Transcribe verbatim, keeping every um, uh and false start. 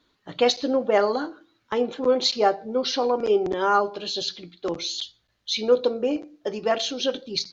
Aquesta novel·la ha influenciat no solament a altres escriptors, sinó també a diversos artistes.